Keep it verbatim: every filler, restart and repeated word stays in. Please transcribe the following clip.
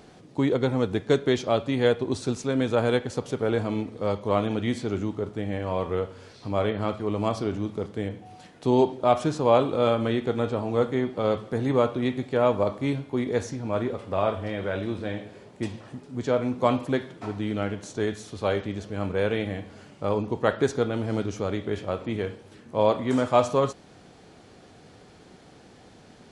कोई अगर हमें दिक्कत पेश आती है तो उस सिलसिले में ज़ाहिर है कि सबसे पहले हम कुरान मजीद से रुजू करते हैं और हमारे यहाँ के उलमा से रुजू करते हैं। तो आपसे सवाल आ, मैं ये करना चाहूँगा कि आ, पहली बात तो ये कि क्या वाकई कोई ऐसी हमारी अक़दार हैं, वैल्यूज़ हैं कि which are in conflict with the United states society जिसमें हम रह रहे हैं, आ, उनको प्रैक्टिस करने में हमें दुश्वारी पेश आती है। और ये मैं ख़ास तौर